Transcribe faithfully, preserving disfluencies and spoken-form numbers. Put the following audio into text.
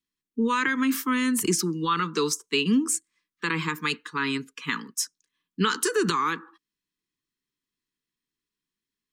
Water, my friends, is one of those things that I have my clients count. Not to the dot,